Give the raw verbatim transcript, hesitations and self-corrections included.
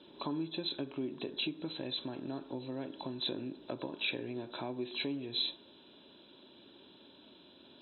Commuters agreed that cheaper fares might not override concern about sharing a car with strangers.